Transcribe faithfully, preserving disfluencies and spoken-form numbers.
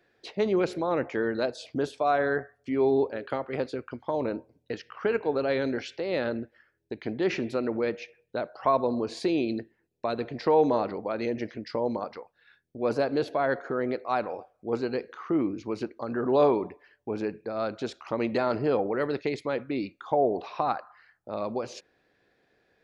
Continuous monitor, that's misfire, fuel, and comprehensive component, it's critical that I understand the conditions under which that problem was seen by the control module, by the engine control module. Was that misfire occurring at idle? Was it at cruise? Was it under load? Was it uh, just coming downhill? Whatever the case might be, cold, hot, uh, what's